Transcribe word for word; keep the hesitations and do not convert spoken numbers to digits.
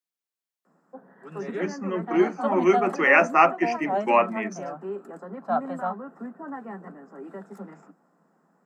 Sie müssen nun prüfen, worüber zuerst abgestimmt worden ist.